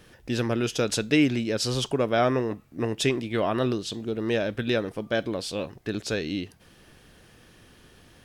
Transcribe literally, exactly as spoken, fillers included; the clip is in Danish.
ligesom har lyst til at tage del i. Altså så skulle der være nogle, nogle ting, de gjorde anderledes, som gjorde det mere appellerende for battlers at deltage i.